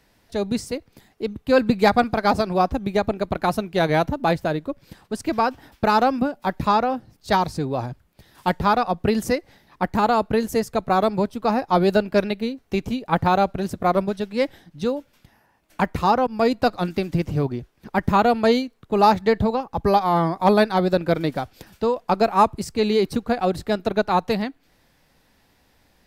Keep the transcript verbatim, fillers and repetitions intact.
चौबीस से केवल विज्ञापन प्रकाशन हुआ था, विज्ञापन का प्रकाशन किया गया था बाईस तारीख को। उसके बाद प्रारंभ अठारह चार से हुआ है, अठारह अप्रैल से अठारह अप्रैल से इसका प्रारंभ हो चुका है। आवेदन करने की तिथि अठारह अप्रैल से प्रारंभ हो चुकी है, जो अठारह मई तक अंतिम तिथि होगी। अठारह मई को लास्ट डेट होगा ऑनलाइन आवेदन करने का। तो अगर आप इसके लिए इच्छुक है और इसके अंतर्गत आते हैं